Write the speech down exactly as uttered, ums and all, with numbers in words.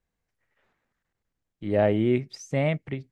E aí sempre